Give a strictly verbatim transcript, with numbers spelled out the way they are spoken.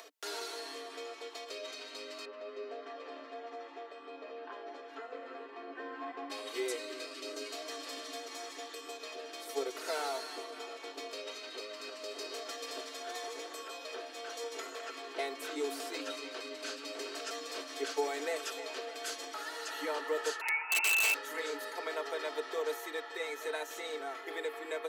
For the crowd and T O C, your boy Nick, young brother. Dreams coming up, I never thought I'd see the things that I seen. Even if you never